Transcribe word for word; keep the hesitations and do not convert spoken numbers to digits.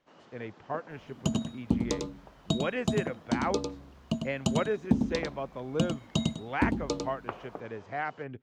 in a partnership with the P G A. What is it about, and what does it say about the LIV lack of partnership that has happened